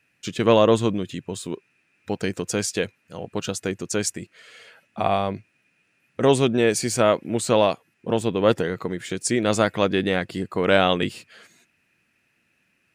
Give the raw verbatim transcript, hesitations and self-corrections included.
určite veľa rozhodnutí po, po tejto ceste, alebo počas tejto cesty. A rozhodne si sa musela rozhodovať, tak ako my všetci, na základe nejakých ako reálnych